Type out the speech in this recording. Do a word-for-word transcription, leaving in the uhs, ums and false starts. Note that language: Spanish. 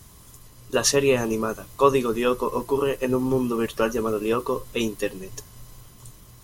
La serie animada "Código Lyoko" ocurre en un mundo virtual llamado Lyoko e Internet.